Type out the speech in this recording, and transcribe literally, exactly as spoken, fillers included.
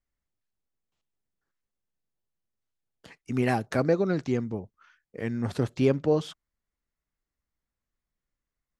Y mira, cambia con el tiempo. En nuestros tiempos